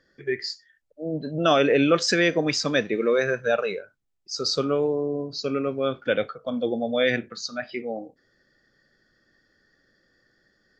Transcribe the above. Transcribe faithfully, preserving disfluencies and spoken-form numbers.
Ex- No, el, el LOL se ve como isométrico, lo ves desde arriba. Eso solo, solo lo puedo, claro, es que cuando como mueves el personaje como...